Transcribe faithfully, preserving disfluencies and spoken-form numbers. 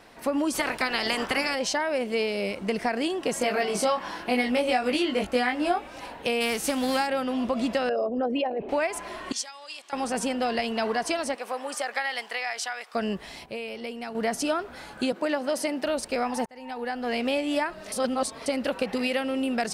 Fue muy cercana la entrega de llaves de, del jardín que se realizó en el mes de abril de este año. Eh, se mudaron un poquito, unos días después, y ya hoy estamos haciendo la inauguración, o sea que fue muy cercana la entrega de llaves con eh, la inauguración. Y después los dos centros que vamos a estar inaugurando de media, son dos centros que tuvieron una inversión